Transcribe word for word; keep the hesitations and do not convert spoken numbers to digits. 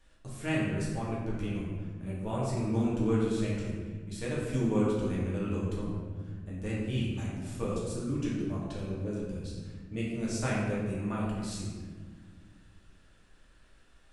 A friend responded Peppino, and advancing alone towards the sentry, he said a few words to him in a low tone, and then he, like the first, saluted the nocturnal visitors, making a sign that they might be seated.